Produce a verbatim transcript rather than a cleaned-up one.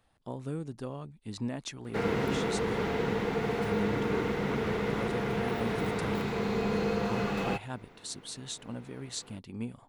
Although the dog is naturally a vicious by habit to subsist on a very scanty meal.